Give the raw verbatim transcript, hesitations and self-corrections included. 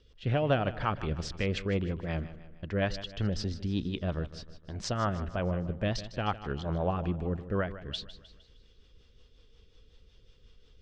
She held out a copy of a space radiogram, addressed to Missus D E Everts, and signed by one of the best doctors on the lobby board of directors.